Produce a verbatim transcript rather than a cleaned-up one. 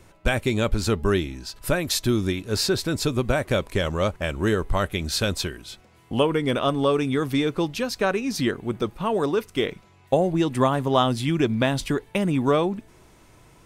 Backing up is a breeze, thanks to the assistance of the backup camera and rear parking sensors. Loading and unloading your vehicle just got easier with the power liftgate. All-wheel drive allows you to master any road